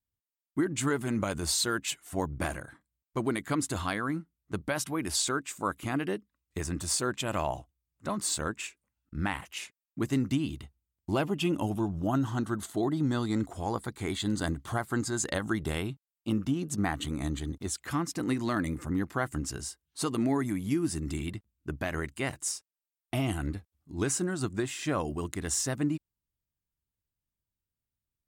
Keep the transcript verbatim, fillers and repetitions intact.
We're driven by the search for better. But when it comes to hiring, the best way to search for a candidate isn't to search at all. Don't search. Match with Indeed. Leveraging over one hundred forty million qualifications and preferences every day, Indeed's matching engine is constantly learning from your preferences. So the more you use Indeed, the better it gets. And listeners of this show will get a seventy